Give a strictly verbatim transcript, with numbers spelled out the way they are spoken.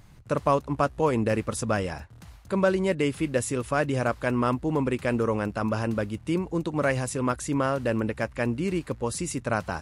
terpaut empat poin dari Persebaya. Kembalinya David da Silva diharapkan mampu memberikan dorongan tambahan bagi tim untuk meraih hasil maksimal dan mendekatkan diri ke posisi teratas.